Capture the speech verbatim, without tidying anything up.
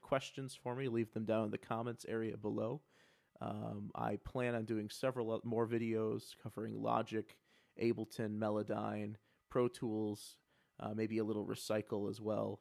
questions for me, leave them down in the comments area below. Um, I plan on doing several more videos covering Logic, Ableton, Melodyne, Pro Tools, uh, maybe a little Recycle as well.